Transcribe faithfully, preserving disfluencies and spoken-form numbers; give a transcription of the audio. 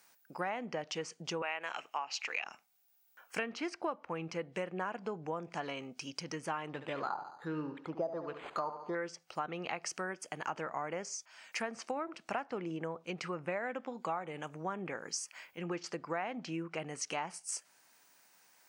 Grand Duchess Joanna of Austria. Francesco appointed Bernardo Buontalenti to design the villa, who, together with sculptors, plumbing experts, and other artists, transformed Pratolino into a veritable garden of wonders, in which the Grand Duke and his guests